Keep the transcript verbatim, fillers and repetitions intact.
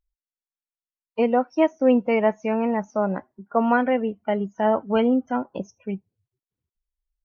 Elogia su integración en la zona y cómo han revitalizado Wellington Street.